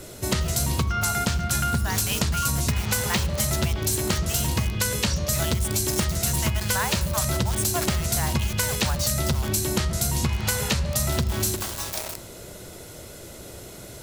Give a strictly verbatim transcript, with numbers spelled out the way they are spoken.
Sunday, May the twenty-ninth and twenty sixteen. You're listening to Studio seven live from the Voice of America in Washington.